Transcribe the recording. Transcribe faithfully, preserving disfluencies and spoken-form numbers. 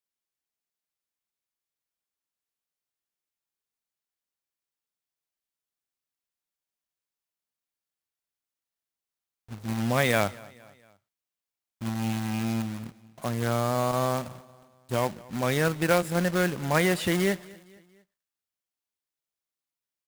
Maya. Hmm, Aya. Ya Maya biraz hani böyle Maya şeyi